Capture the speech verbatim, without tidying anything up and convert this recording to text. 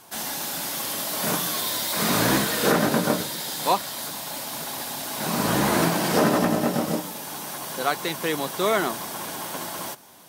Ó. Será que tem freio motor, não?